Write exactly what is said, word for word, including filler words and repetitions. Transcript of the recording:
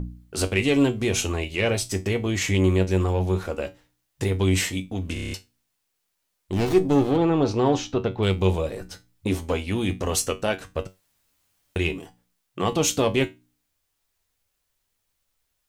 Запредельно бешеной ярости, требующей немедленного выхода, требующей убить. Левит был воином и знал, что такое бывает. И в бою, и просто так, под время. Но то, что объект